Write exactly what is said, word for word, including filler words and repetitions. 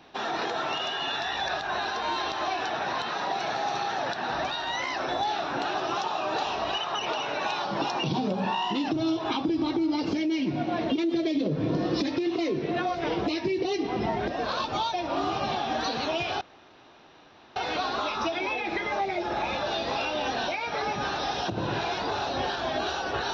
મિત્રો આપણી પાર્ટી વાગશે નહીં, મન કરી દેજો શકીલભાઈ, પાર્ટી બંધ.